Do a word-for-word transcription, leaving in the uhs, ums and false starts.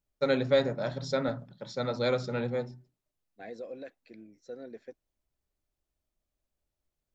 السنة اللي فاتت، آخر سنة آخر سنة صغيرة السنة اللي فاتت. انا عايز اقول لك السنه اللي فاتت